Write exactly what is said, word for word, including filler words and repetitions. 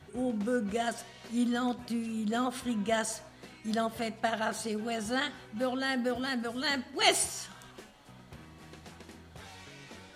Au begasse, il en tue, il en frigasse, il en fait part à ses voisins. Berlin, Berlin, Berlin, ouest.